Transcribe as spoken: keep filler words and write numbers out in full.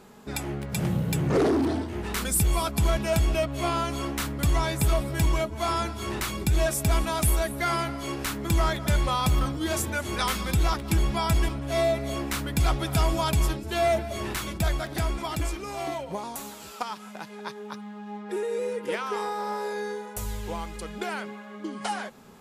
Me spot where them depend. Me rise up me weapon. Less than a second. Me write them off, me raise them down. Me lock it on them head. Me clap it and watch him dead. The doctor can't watch him low. Wow. Yeah. One to them. Hey.